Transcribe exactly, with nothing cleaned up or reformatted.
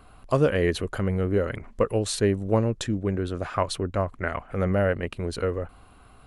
Other aides were coming or going, but all save one or two windows of the house were dark now, and the merry-making was over.